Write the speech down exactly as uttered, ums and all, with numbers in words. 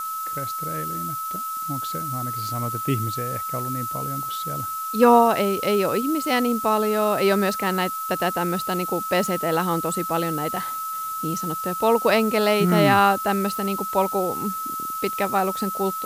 Crest Trailiin, että onko se, ainakin sä sanoit, että ihmisiä ei ehkä ollut niin paljon kuin siellä. Joo, ei, ei ole ihmisiä niin paljon, ei ole myöskään näitä, tätä tämmöistä, niin kuin P C T:llähän on tosi paljon näitä niin sanottuja polkuenkeleitä mm. ja tämmöistä niin kuin polku pitkän vaelluksen kulttuuria.